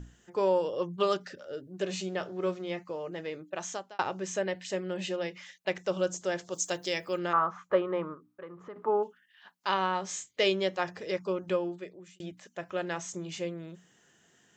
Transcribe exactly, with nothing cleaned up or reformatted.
jako vlk drží na úrovni jako, nevím, prasata, aby se nepřemnožili, tak tohle je v podstatě jako na stejném principu a stejně tak jako jdou využít takhle na snížení